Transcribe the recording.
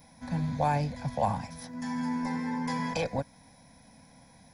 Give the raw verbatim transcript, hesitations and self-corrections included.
way of life. It was